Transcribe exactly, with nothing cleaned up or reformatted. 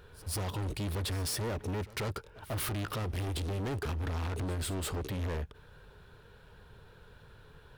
زخم کی وجہ سے اپنے ٹرک افریقہ بھیجنے میں گھبراہٹ محسوس ہوتی ہے۔